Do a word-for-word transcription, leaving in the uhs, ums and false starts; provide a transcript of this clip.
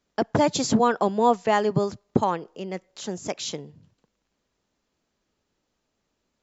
A pledge is one or more valuable pawn in a transaction.